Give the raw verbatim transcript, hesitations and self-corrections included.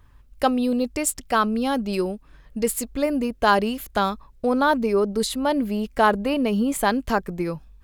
Communist ਕਾਮਿਆਂ ਦਿਓ discipline ਦੀ ਤਾਰੀਫ ਤਾਂ ਉਹਨਾਂ ਦਿਓ ਦੁਸ਼ਮਣ ਵੀ ਕਰਦੇ ਨਹੀਂ ਸਨ ਥੱਕਦਿਓ.